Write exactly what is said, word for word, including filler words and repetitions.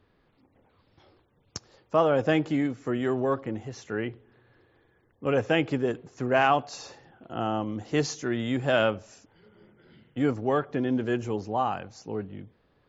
Father, I thank you for your work in history. Lord, I thank you that throughout um, history you have you have worked in individuals' lives. Lord, you